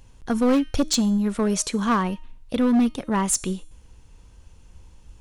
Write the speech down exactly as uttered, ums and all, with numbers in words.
Avoid pitching your voice too high, it will make it raspy.